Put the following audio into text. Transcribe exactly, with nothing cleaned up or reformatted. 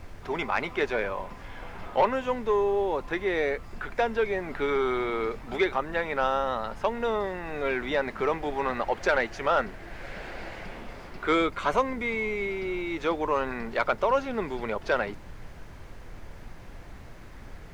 돈이 많이 깨져요. 어느 정도 되게 극단적인 그 무게 감량이나 성능을 위한 그런 부분은 없지 않아 있지만 그 가성비적으로는 약간 떨어지는 부분이 없지 않아 있